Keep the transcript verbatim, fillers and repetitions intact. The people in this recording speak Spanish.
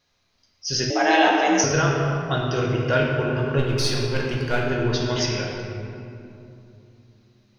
Se separa la fenestra anteorbital por una proyección vertical del hueso maxilar.